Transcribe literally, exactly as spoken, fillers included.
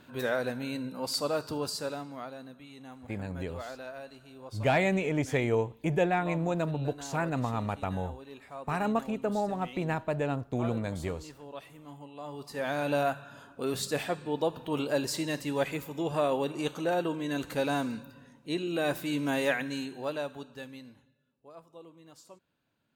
ng Diyos. Gaya ni Eliseo, idalangin mo na mabuksan ang mga mata mo para makita mo ang mga pinapadalang tulong ng Diyos. ويستحب ضبط الألسنة وحفظها والإقلال من الكلام إلا فيما يعني ولا بد منه وأفضل من الصمت